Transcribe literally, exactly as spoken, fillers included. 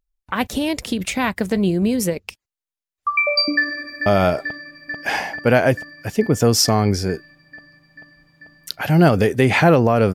I can't keep track of the new music. Uh, but I I think with those songs, it, I don't know, they, they had a lot of